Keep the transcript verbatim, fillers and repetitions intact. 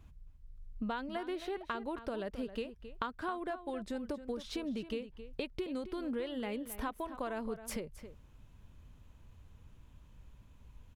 বাংলাদেশের আগরতলা থেকে আখাউড়া পর্যন্ত পশ্চিম দিকে একটি নতুন রেল লাইন স্থাপন করা হচ্ছে।